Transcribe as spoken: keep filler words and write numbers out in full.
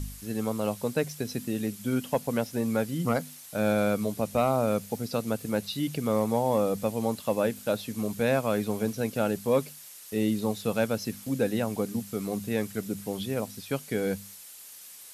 éléments dans leur contexte. C'était les deux, trois premières années de ma vie. Ouais. Euh, mon papa, euh, professeur de mathématiques, ma maman, euh, pas vraiment de travail, prêt à suivre mon père. Ils ont vingt-cinq ans à l'époque et ils ont ce rêve assez fou d'aller en Guadeloupe monter un club de plongée. Alors c'est sûr que